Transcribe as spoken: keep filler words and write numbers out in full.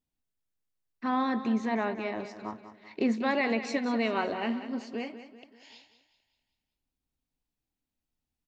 हाँ, टीज़र आ गया है उसका। इस बार इलेक्शन होने वाला है उसमें।